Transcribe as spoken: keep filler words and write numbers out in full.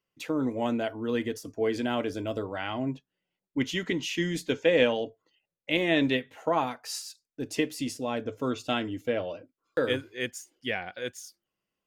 turn one that really gets the poison out is another round, which you can choose to fail, and it procs the tipsy slide the first time you fail it. Sure. it it's yeah, it's